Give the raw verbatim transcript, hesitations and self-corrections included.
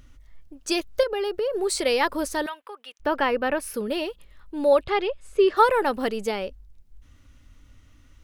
ଯେତେବେଳେ ବି ମୁଁ ଶ୍ରେୟା ଘୋଷାଲଙ୍କ ଗୀତ ଗାଇବାର ଶୁଣେ, ମୋଠାରେ ଶିହରଣ ଭରିଯାଏ।